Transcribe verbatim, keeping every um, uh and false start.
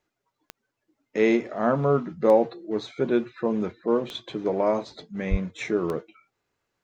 A armoured belt was fitted from the first to the last main turret.